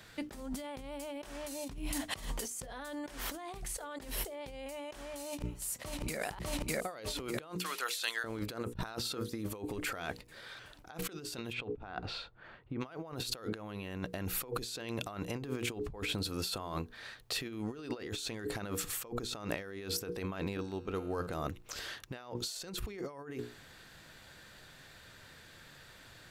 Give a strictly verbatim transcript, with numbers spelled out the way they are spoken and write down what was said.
Day, the sun reflects on your face. You're, you're, All right, so we've gone through with our singer and we've done a pass of the vocal track. After this initial pass, you might want to start going in and focusing on individual portions of the song to really let your singer kind of focus on areas that they might need a little bit of work on. Now, since we already